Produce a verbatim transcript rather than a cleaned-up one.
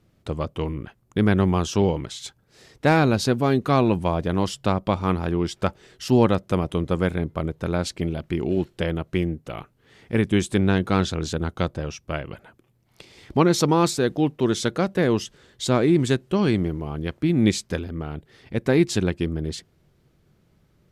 pelottava tunne, nimenomaan Suomessa. Täällä se vain kalvaa ja nostaa pahanhajuista, suodattamatonta verenpainetta läskin läpi uutteena pintaan, erityisesti näin kansallisena kateuspäivänä. Monessa maassa ja kulttuurissa kateus saa ihmiset toimimaan ja pinnistelemään, että itselläkin menisi